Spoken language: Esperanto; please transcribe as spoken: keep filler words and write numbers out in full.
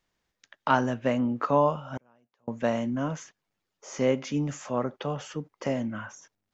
Al venko rajto venas, se ĝin forto subtenas.